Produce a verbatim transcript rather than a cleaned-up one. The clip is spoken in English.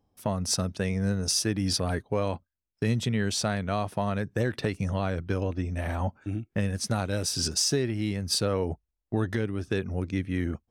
on something, and then the city's like, well, the engineers signed off on it. They're taking liability now, mm-hmm. and it's not us as a city, and so we're good with it, and we'll give you